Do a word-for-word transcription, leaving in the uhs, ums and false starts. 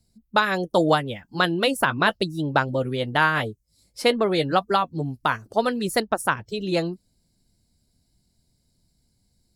บางตัวเนี่ยมันไม่สามารถไปยิงบางบริเวณได้เช่นบริเวณรอบๆมุมปากเพราะมันมีเส้นประสาทที่เลี้ยง